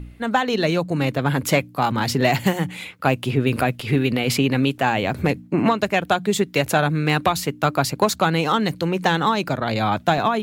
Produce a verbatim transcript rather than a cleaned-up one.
välillä joku meitä vähän tsekkaamaan silleen, kaikki hyvin, kaikki hyvin, ei siinä mitään. Ja me monta kertaa kysyttiin, että saadaan meidän passit takaisin ja koskaan ei annettu mitään aikarajaa tai